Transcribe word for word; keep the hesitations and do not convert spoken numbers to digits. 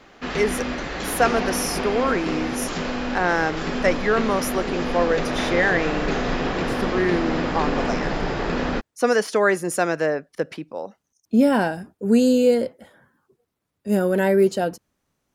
is some of the stories, um, that you're most looking forward to sharing through On the Land? Some of the stories and some of the the people. Yeah, we, you know, when I reach out to